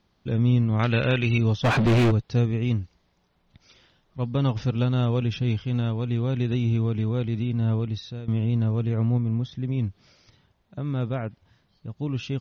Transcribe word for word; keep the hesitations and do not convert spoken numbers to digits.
الأمين وعلى آله وصحبه والتابعين. ربنا اغفر لنا ولشيخنا ولوالديه ولوالدينا وللسامعين ولعموم المسلمين. أما بعد، يقول الشيخ